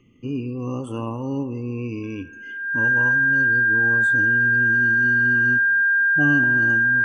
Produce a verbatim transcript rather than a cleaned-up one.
وصحبه وبارك وسلم.